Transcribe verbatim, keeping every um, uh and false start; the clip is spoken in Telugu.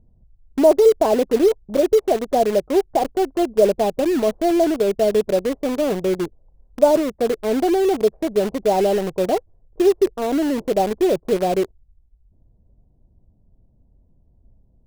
మొఘల్ పాలకులు, బ్రిటిష్ అధికారులకు కర్కట్గఢ్ జలపాతం మొసళ్ళను వేటాడే ప్రదేశంగా ఉండేది. వారు ఇక్కడి అందమైన వృక్ష జంతుజాలాలను కూడా చూసి ఆనందించడానికి వచ్చేవారు.